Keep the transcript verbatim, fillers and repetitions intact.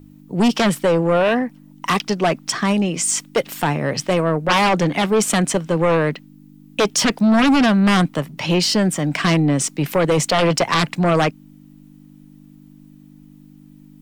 Weak as they were, acted like tiny spitfires. They were wild in every sense of the word. It took more than a month of patience and kindness before they started to act more like